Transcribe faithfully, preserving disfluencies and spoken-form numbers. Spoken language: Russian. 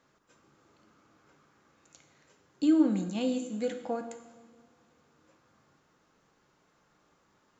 и у меня есть сберкот